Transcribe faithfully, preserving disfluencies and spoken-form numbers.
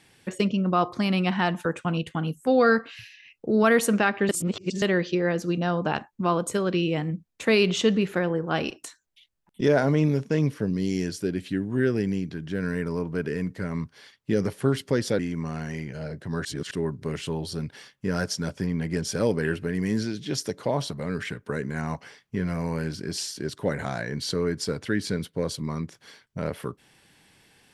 thinking about planning ahead for twenty twenty-four, what are some factors to consider here, as we know that volatility and trade should be fairly light? Yeah, I mean, the thing for me is that if you really need to generate a little bit of income, you know, the first place I see my uh, commercial stored bushels, and, you know, that's nothing against elevators by any means, it's just the cost of ownership right now, you know, is is is quite high. And so it's uh, three cents plus a month uh, for